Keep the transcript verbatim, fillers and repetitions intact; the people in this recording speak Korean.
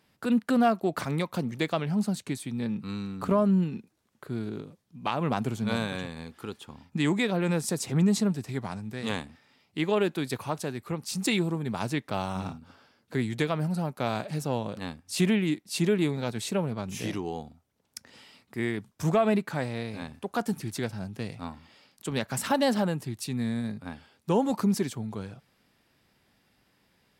끈끈하고 강력한 유대감을 형성시킬 수 있는 음. 그런 그 마음을 만들어준다는 네, 거죠. 네, 그렇죠. 근데 여기에 관련해서 진짜 재밌는 실험들이 되게 많은데 네. 이거를 또 이제 과학자들이 그럼 진짜 이 호르몬이 맞을까? 음. 그게 유대감을 형성할까 해서 네. 쥐를 쥐를 이용해가지고 실험을 해봤는데 쥐로 그 북아메리카에 네. 똑같은 들쥐가 사는데 어. 좀 약간 산에 사는 들쥐는 네. 너무 금슬이 좋은 거예요.